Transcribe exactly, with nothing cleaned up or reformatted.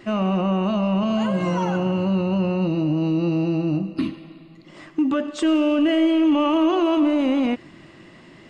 बच्चों ने